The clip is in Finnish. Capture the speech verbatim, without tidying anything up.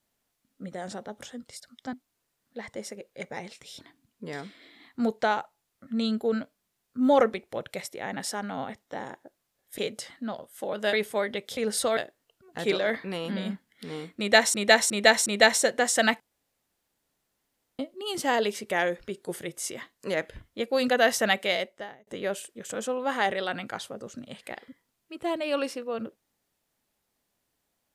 mitään sataprosenttista, mutta lähteissäkin epäiltiin. Joo. Mutta niin kuin Morbid-podcasti aina sanoo, että feed no for the for the kill sword killer. Etu, niin, niin. Niin. Niin tässä niin tässä niin tässä niin tässä tässä näkyy niin sääliksi käy pikku Fritsiä. Jep. Ja kuinka tässä näkee, että, että jos, jos olisi ollut vähän erilainen kasvatus, niin ehkä mitään ei olisi voinut